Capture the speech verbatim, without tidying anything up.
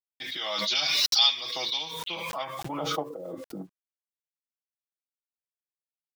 di pioggia hanno prodotto alcune scoperte.